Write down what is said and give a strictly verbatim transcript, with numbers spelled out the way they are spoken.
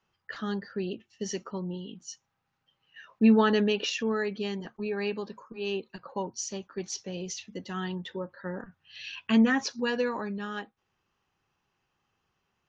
concrete physical needs. We want to make sure, again, that we are able to create a, quote, sacred space for the dying to occur. And that's whether or not